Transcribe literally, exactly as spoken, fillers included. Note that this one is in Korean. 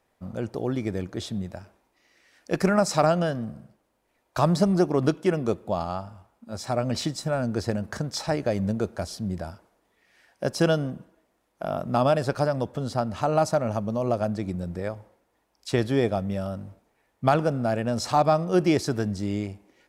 떠올리게 될 것입니다. 그러나 사랑은 감성적으로 느끼는 것과 사랑을 실천하는 것에는 큰 차이가 있는 것 같습니다. 저는 남한에서 가장 높은 산 한라산을 한번 올라간 적이 있는데요. 제주에 가면 맑은 날에는 사방 어디에서든지